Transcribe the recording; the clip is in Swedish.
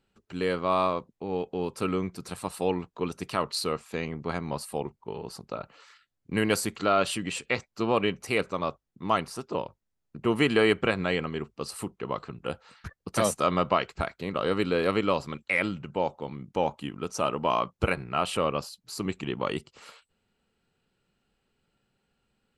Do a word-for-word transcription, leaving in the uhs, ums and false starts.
uppleva och, och ta lugnt och träffa folk och lite couchsurfing, bo hemma hos folk och sånt där. Nu när jag cyklar tjugo tjugoett, då var det ett helt annat mindset då. Då ville jag ju bränna genom Europa så fort jag bara kunde. Och testa ja. med bikepacking då. Jag ville, jag ville ha som en eld bakom bakhjulet så här och bara bränna, köra så mycket det bara gick.